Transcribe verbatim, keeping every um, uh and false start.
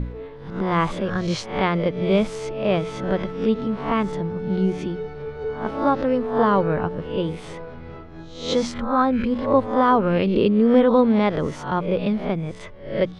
Alas, I understand that this is but a fleeting phantom of beauty, a fluttering flower of a face, just one beautiful flower in the innumerable meadows of the infinite. But